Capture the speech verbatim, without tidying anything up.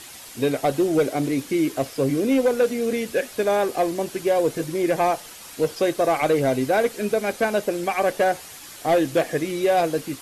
للعدو الأمريكي الصهيوني والذي يريد احتلال المنطقة وتدميرها والسيطرة عليها. لذلك عندما كانت المعركة البحرية التي